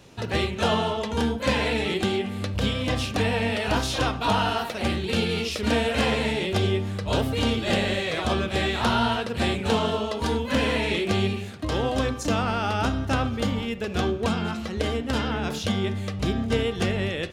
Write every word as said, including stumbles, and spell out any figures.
בינו וביני, כי ישמר השבת אל ישמרני, אופי לעולמי עד בינו וביני, בו אמצא תמיד נוח לנפשי, הנה